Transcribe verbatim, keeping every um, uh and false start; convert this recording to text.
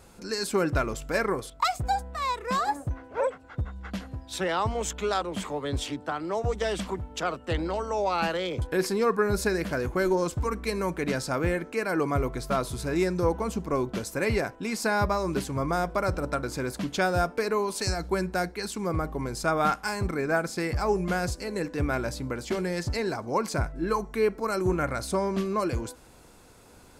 Le suelta a los perros. ¿Estos perros? Seamos claros, jovencita, no voy a escucharte, no lo haré. El señor Burns se deja de juegos porque no quería saber qué era lo malo que estaba sucediendo con su producto estrella. Lisa va donde su mamá para tratar de ser escuchada, pero se da cuenta que su mamá comenzaba a enredarse aún más en el tema de las inversiones en la bolsa, lo que por alguna razón no le gusta.